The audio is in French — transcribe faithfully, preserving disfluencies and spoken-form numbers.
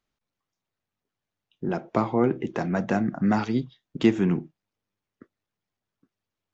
La parole est à Madame Marie Guévenoux.